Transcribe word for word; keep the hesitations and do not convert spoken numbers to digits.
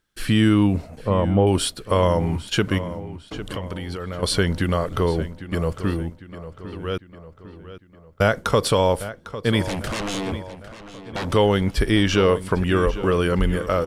few, uh, most um, shipping um, companies are now saying do not go, you know, through, you know, through the red. That cuts off anything going to Asia from Europe, really. I mean, uh,